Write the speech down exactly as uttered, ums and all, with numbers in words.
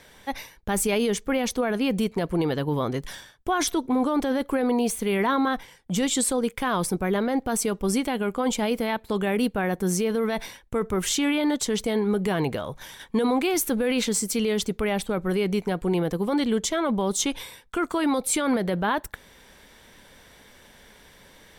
pasi ai është përjashtuar dhjetë ditë nga punimet e kuvendit. Po ashtu mungonte edhe kryeministri Rama, gjë që solli kaos në parlament pasi opozita kërkon që ai të jap llogari para të zgjedhurve për përfshirje në çështjen McGonigal. Në mungesë të Berishës, i cili është i përjashtuar për dhjetë ditë nga punimet e kuvendit, Luciano Bocci kërkoi mocion me debat